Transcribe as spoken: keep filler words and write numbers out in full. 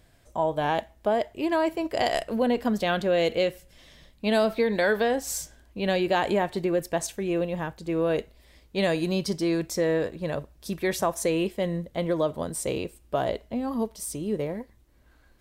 all that. But, you know, I think uh, when it comes down to it, if, you know, if you're nervous, you know, you got, you have to do what's best for you, and you have to do what, you know, you need to do to, you know, keep yourself safe and, and your loved ones safe. But, you know, I hope to see you there.